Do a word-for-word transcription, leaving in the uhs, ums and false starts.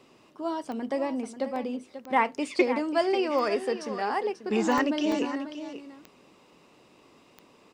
ఎక్కువ సమంత గారిని ఇష్టపడి ప్రాక్టీస్ చేయడం వల్ల ఈ వాయిస్ వచ్చిందా లేకపోతే నిజానికి నార్మల్గానా?